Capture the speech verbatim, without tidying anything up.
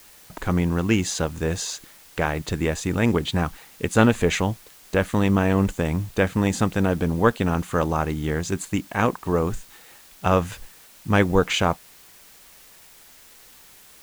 upcoming release of this guide to the S E language. Now, it's unofficial, definitely my own thing, definitely something I've been working on for a lot of years. It's the outgrowth of my workshop